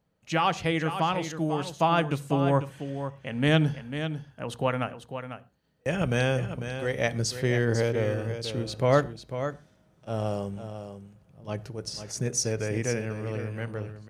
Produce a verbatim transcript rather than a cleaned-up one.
Josh Hader, Josh final Hader, scores final five to four, five to four, and men, and men, that was quite a night. That was quite a night. Yeah, man, yeah, man. Great atmosphere, Great atmosphere at uh, Truist Park. Park. Um, um, I liked what Snit said that he didn't really remember.